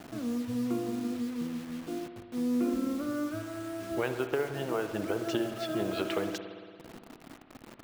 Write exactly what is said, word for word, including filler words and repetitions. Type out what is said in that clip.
When the theremin was invented in the twentieth